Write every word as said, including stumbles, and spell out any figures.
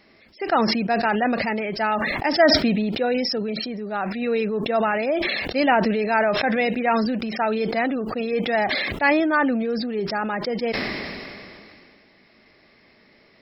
စစ်ကောင်စီဘက်ကလက်မခံတဲ့အကြောင်း S S P B ပြောရေးဆိုခွင့်ရှိသူက V O A ကိုပြောပါတယ်။လေ့လာသူတွေကတော့ ဖက်ဒရယ်ပြည်ထောင်စုတည်ဆောက်ရေးတန်းတူအခွင့်အရေးအတွက်တိုင်းရင်းသားလူမျိုးစုတွေကြားမှာကြဲကြဲ